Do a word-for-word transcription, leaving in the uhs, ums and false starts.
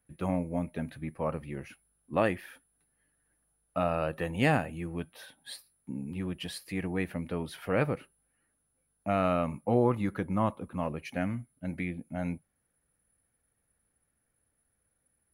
don't want them to be part of your life, uh, then yeah, you would you would just steer away from those forever. Um, or you could not acknowledge them and be and